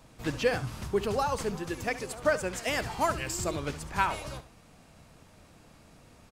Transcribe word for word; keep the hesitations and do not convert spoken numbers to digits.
the gem, which allows him to detect its presence and harness some of its power.